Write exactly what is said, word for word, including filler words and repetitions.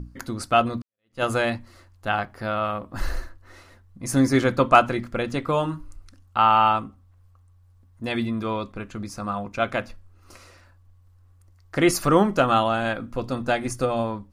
tu spadnuté reťaze, tak uh, myslím si, že to patrí k pretekom a nevidím dôvod, prečo by sa malo čakať. Chris Froome tam ale potom takisto